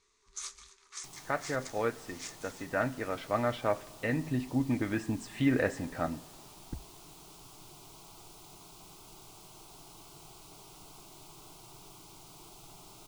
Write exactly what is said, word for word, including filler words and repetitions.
Katja freut sich, dass sie dank ihrer Schwangerschaft endlich guten Gewissens viel essen kann.